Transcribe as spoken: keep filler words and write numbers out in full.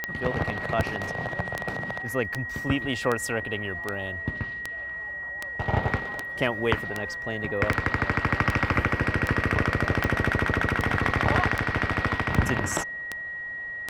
Feel the concussions. It's like completely short-circuiting your brain. Can't wait for the next plane to go up. It's insane.